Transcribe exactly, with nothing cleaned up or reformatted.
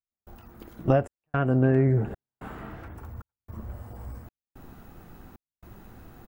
That's kind of new.